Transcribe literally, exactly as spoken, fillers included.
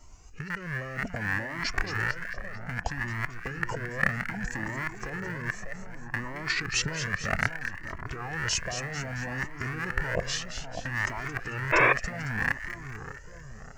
He then landed on launch pads, including Encore and Uther, from the roof, and all ships landed them, down the spiral runway into the pulse, and guided them to the throne room.